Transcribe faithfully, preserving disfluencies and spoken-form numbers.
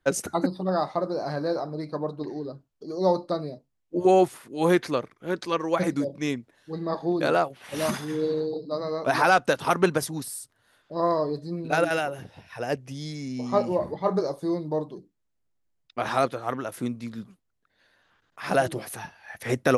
أست... عايز اتفرج على الحرب الاهليه الامريكا برضو، الاولى الاولى والثانيه. ووف وهتلر، هتلر واحد هتلر واثنين. يا والمغول. لهوي. يا لهوي. لا لا لا لا. الحلقة بتاعت حرب البسوس. اه يا دين لا لا النبي. لا لا الحلقات وح- دي. وحرب الافيون برضو. الحلقة بتاعت حرب الأفيون دي حلقة تحفة في حتة